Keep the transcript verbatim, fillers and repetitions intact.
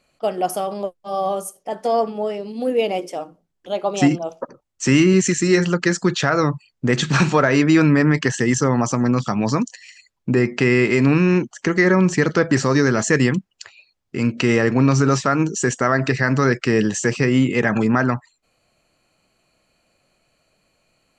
con los hongos, está todo muy, muy bien hecho. Sí, Recomiendo. sí, sí, sí, es lo que he escuchado. De hecho, por ahí vi un meme que se hizo más o menos famoso, de que en un, creo que era un cierto episodio de la serie, en que algunos de los fans se estaban quejando de que el C G I era muy malo.